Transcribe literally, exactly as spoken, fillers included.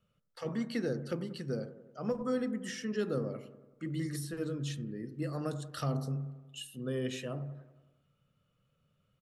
Tabii ki de, tabii ki de. Ama böyle bir düşünce de var. Bir bilgisayarın içindeyiz. Bir ana kartın üstünde yaşayan.